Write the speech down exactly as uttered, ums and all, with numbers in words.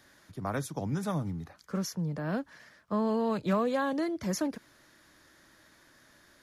이렇게 말할 수가 없는 상황입니다. 그렇습니다. 어, 여야는 대선